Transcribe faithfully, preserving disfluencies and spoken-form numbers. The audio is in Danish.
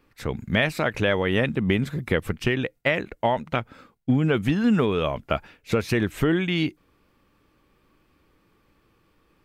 Så masser af clairvoyante mennesker kan fortælle alt om dig, uden at vide noget om dig. Så selvfølgelig